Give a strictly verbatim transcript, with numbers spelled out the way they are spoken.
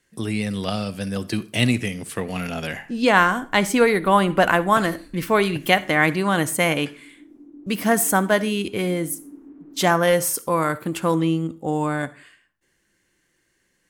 in love and they'll do anything for one another. Yeah, I see where you're going, but I want to, before you get there, I do want to say, because somebody is jealous or controlling or